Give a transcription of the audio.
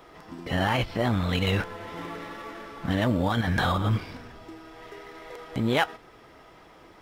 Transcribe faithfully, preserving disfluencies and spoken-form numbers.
I certainly do. I don't want to know them. And yep,